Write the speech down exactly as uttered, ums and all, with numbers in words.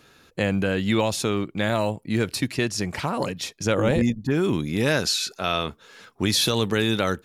And uh, you also now you have two kids in college. Is that right? We do. Yes. Uh, we celebrated our